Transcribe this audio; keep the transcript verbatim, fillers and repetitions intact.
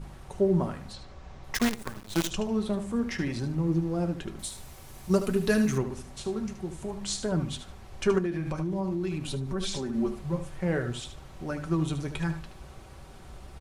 Coal mines. Tree ferns as tall as our fir trees in northern latitudes. Lepidodendra with cylindrical forked stems, terminated by long leaves and bristling with rough hairs like those of the cactus.